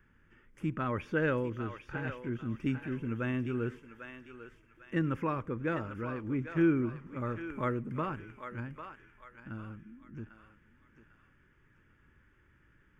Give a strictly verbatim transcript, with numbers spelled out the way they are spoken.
keep ourselves keep as ourselves, pastors and teachers and evangelists, and evangelists in the flock of God, right? Of we God, too right? are we part of the body, right? Of the body, right? Uh, the,